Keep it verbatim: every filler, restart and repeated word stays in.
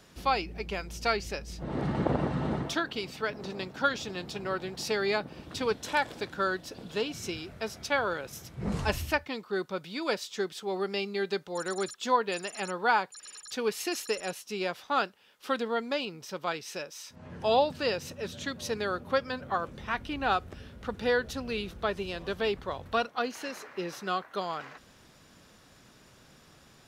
fight against ISIS. Turkey threatened an incursion into northern Syria to attack the Kurds they see as terrorists. A second group of U S troops will remain near the border with Jordan and Iraq to assist the S D F hunt for the remains of ISIS. All this as troops and their equipment are packing up, prepared to leave by the end of April. But ISIS is not gone.